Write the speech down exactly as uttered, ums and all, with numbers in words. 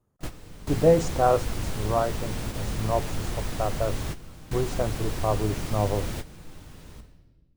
Today's task is writing a synopsis of Tatar's recently published novel.